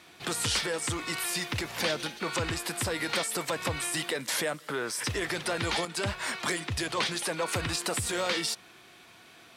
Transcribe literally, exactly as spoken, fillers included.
Bist du schwer suizidgefährdet, nur weil ich dir zeige, dass du weit vom Sieg entfernt bist. Irgendeine Runde bringt dir doch nichts, denn auch wenn ich das höre, ich